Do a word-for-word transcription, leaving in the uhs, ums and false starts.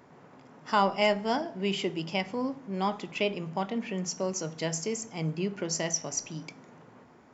However, we should be careful not to trade important principles of justice and due process for speed.